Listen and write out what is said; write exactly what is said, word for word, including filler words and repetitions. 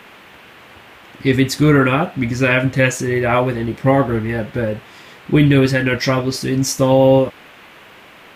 if it's good or not, because I haven't tested it out with any program yet, but Windows had no troubles to install.